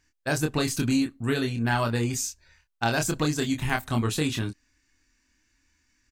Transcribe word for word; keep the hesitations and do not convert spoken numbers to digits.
That's the place to be really nowadays. Uh, that's the place that you can have conversations.